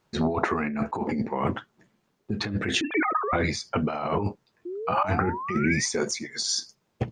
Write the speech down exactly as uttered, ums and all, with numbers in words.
water in a cooking pot, the temperature should rise above one hundred degrees Celsius.